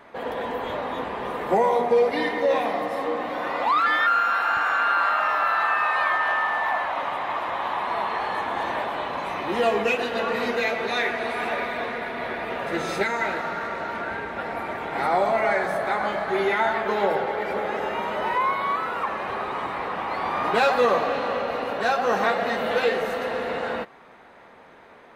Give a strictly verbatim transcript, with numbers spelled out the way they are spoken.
Boricuas. We are ready to be that light, to shine. Ahora estamos brillando. Never, never have we faced